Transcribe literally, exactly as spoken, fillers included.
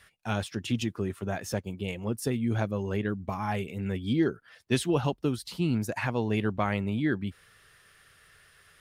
uh, strategically for that second game. Let's say you have a later bye in the year. This will help those teams that have a later bye in the year be